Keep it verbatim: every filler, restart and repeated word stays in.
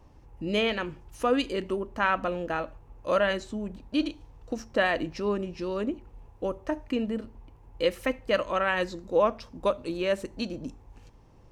nenam fawi e dow tabal ngal orange uji ɗiɗi kuftaɗi joni joni o takkidir e feccere orange goto goɗɗo yeesa ɗiɗi ɗi